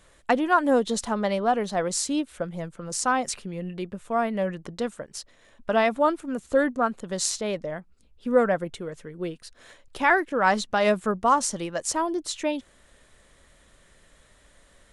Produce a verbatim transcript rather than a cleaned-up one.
I do not know just how many letters I received from him from the science community before I noted the difference, but I have one from the third month of his stay there, he wrote every two or three weeks, characterized by a verbosity that sounded strange.